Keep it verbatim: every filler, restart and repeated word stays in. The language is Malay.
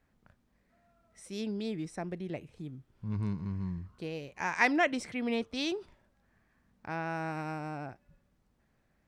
seeing me with somebody like him. Mm-hmm, mm-hmm. Okay, uh, I'm not discriminating. Uh,